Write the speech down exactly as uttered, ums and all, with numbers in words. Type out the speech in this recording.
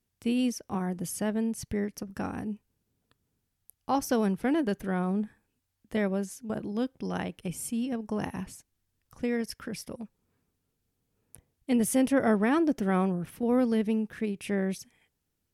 These are the seven spirits of God. Also in front of the throne, there was what looked like a sea of glass, clear as crystal. In the center around the throne were four living creatures,